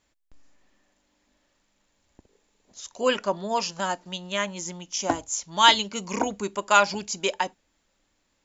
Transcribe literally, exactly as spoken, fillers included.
сколько можно от меня не замечать маленькой группой покажу тебе опять